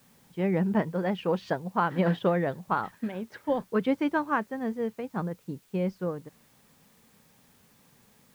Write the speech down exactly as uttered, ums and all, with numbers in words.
觉得人本都在说神话，没有说人话。没错，我觉得这段话真的是非常的体贴所有的